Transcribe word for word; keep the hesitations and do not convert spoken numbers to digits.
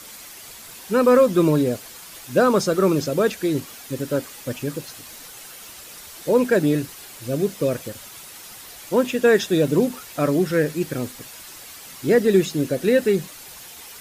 Наоборот, думал я, дама с огромной собачкой — это так по-чеховски. Он кобель, зовут Паркер. Он считает, что я друг, оружие и транспорт. Я делюсь с ним котлетой,